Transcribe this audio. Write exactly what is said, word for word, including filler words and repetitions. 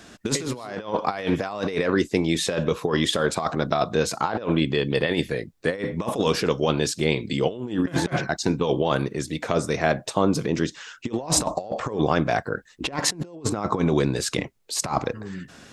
This is why I don't. I invalidate everything you said before you started talking about this. I don't need to admit anything. They Buffalo should have won this game. The only reason Jacksonville won is because they had tons of injuries. You lost an all-pro linebacker. Jacksonville was not going to win this game. Stop it.